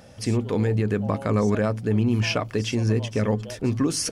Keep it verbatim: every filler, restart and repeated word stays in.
ținut o medie de bacalaureat de minim șapte virgulă cincizeci, chiar opt. În plus,